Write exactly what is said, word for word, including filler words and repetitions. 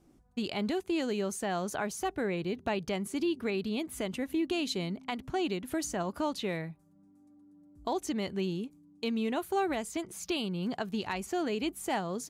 The endothelial cells are separated by density gradient centrifugation and plated for cell culture. Ultimately, immunofluorescent staining of the isolated cells